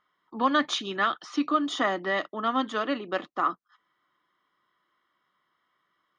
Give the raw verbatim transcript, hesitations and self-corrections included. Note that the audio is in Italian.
Bonacina si concede una maggiore libertà.